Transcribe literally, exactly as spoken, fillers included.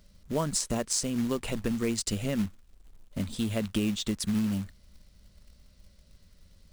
Once that same look had been raised to him, and he had gauged its meaning.